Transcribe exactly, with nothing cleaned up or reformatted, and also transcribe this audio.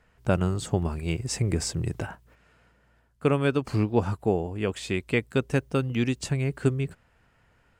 다는 소망이 생겼습니다. 그럼에도 불구하고 역시 깨끗했던 유리창의 금이